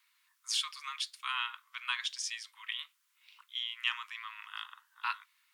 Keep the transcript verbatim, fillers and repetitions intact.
Защото знам, че това веднага ще се изгори и няма да имам... А, а,